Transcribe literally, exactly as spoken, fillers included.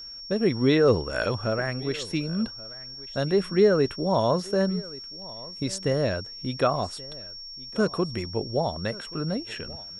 Very real, though, her anguish seemed. And if real it was, then... He stared, he gasped. There could be but one explanation.